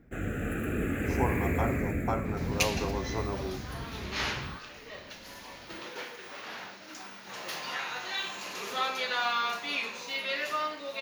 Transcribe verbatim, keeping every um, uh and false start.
Forma part del Parc Natural de la Zona vuit.